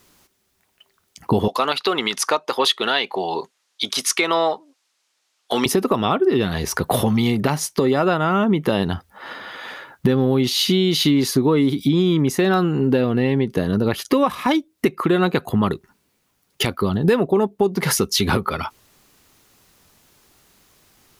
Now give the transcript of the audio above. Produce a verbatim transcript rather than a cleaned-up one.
こう他の人に見つかってほしくないこう行きつけのお店とかもあるじゃないですか。混み出すと嫌だなみたいな。でも美味しいしすごいいい店なんだよねみたいな。だから人は入ってくれなきゃ困る。客はね。でもこのポッドキャストは違うから。